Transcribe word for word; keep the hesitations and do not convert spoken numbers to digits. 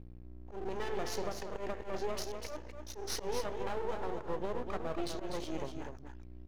Culminant la seva carrera eclesiàstica, succeí a Blau de Navarcles com a bisbe de Girona.